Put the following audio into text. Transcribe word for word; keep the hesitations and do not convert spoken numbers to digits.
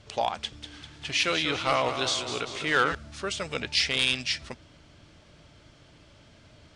plot. To show you how this would appear, first I'm going to change from